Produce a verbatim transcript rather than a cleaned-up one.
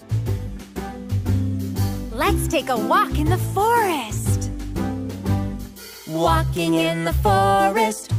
Let's take a walk in the forest. Walking in the forest,